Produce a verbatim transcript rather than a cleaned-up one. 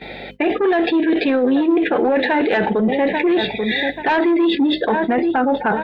Spekulative Theorien verurteilt er grundsätzlich, da sie sich nicht auf messbare Fakten